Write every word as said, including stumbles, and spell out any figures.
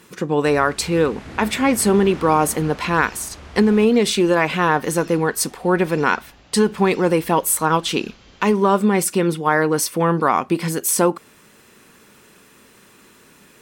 comfortable they are too. I've tried so many bras in the past, and the main issue that I have is that they weren't supportive enough, to the point where they felt slouchy. I love my Skims wireless form bra because it's so